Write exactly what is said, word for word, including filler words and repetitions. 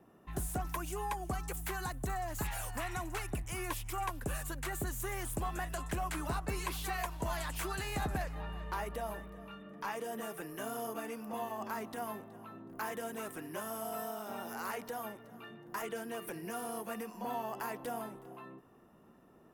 Song for you when you feel like this. When I'm weak, he is strong. So this is his moment of glory. Why be ashamed, boy? I truly am it. I don't, I don't ever know anymore. I don't, I don't ever know. I don't, I don't ever know anymore. I don't.